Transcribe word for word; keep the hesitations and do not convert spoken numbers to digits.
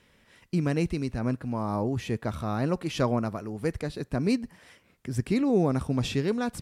אם אני הייתי מתאמן כמו ההוא שככה, אין לו כישרון, אבל הוא עובד קשה, תמיד, זה כאילו אנחנו משאירים לעצמנו,